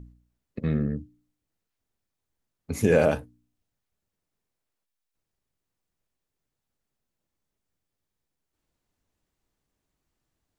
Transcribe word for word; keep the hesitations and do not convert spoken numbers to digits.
Mm. Yeah.